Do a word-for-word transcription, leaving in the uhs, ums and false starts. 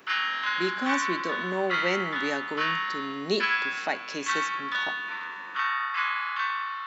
because we don't know when we are going to need to fight cases in court.